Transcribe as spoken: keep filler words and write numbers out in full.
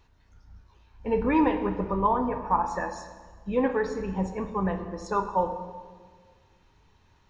In agreement with the Bologna Process, the university has implemented the so-called